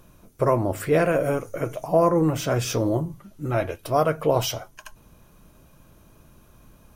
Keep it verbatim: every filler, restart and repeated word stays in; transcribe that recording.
Promovearre er it ôfrûne seizoen nei de twadde klasse.